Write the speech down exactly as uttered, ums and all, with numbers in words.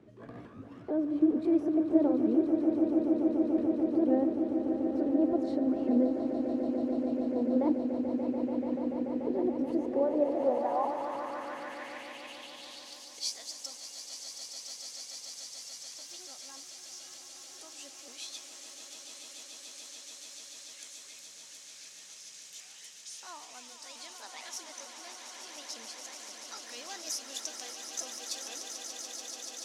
Teraz byśmy uczyli sobie zerowi, które nie potrzebujemy w ogóle, żeby to wszystko ładnie wyglądało. Myślę, że to powinno nam dobrze pójść. O, ładnie to idzie. Dobra, ja sobie to wyciemy się tak. Okej, ładnie sobie już tutaj to wyciemy.